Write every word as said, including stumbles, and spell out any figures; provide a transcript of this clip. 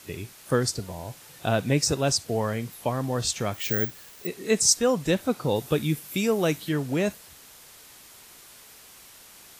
first of all. Uh, makes it less boring, far more structured. It, it's still difficult, but you feel like you're with